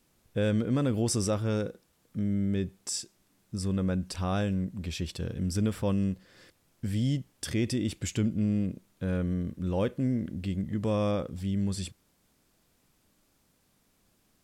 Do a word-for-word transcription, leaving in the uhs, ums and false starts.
Ähm, immer eine große Sache mit so einer mentalen Geschichte. Im Sinne von, wie trete ich bestimmten ähm, Leuten gegenüber, wie muss ich